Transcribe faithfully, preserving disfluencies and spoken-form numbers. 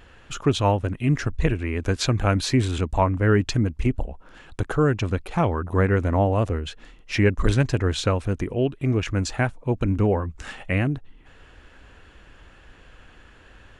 resolve and intrepidity that sometimes seizes upon very timid people, the courage of the coward greater than all others, she had presented herself at the old Englishman's half-open door, and,